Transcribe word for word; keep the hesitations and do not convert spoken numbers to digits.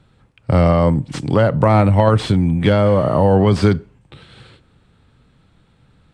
um, let Bryan Harsin go, or was it